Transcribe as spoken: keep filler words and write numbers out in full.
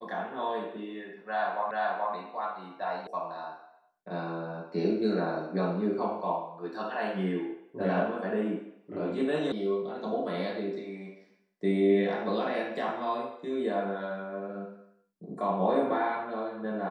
Cảnh thôi, thì thực ra quan ra quan điểm của anh thì tại phần là uh, kiểu như là gần như không còn người thân ở đây nhiều nên là anh mới phải đi. Rồi ừ. chứ nếu như nhiều anh còn bố mẹ thì thì thì anh vẫn ở đây anh chăm thôi, chứ giờ là còn mỗi ba anh thôi nên là